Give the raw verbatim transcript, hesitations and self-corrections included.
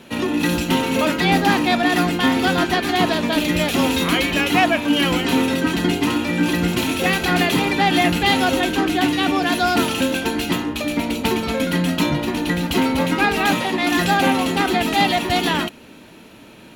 Por miedo a quebrar un mango no te atreves a salir lejos. Ahí la debes, mi abuelo. Ya no le sirve y le pego, soy mucho el carburador. Con carga generadora, un cable que le pela.